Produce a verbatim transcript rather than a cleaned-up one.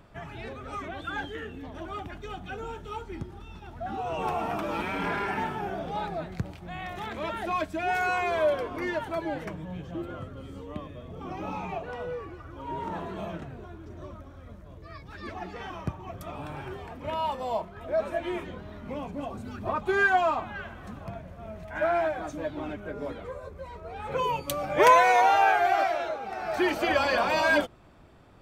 Bravo! Matija! Eee, nek te goda. Eee! Si, si, aj, aj, aj!